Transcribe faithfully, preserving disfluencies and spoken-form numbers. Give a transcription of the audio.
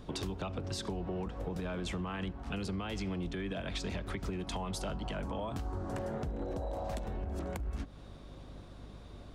or to look up at the scoreboard or the overs remaining. And it was amazing when you do that, actually, how quickly the time started to go by.